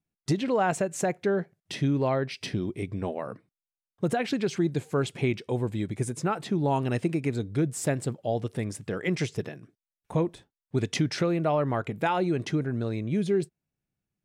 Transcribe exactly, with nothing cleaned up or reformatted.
Digital asset sector, too large to ignore. Let's actually just read the first page overview because it's not too long and I think it gives a good sense of all the things that they're interested in. Quote, with a two trillion dollars market value and two hundred million users,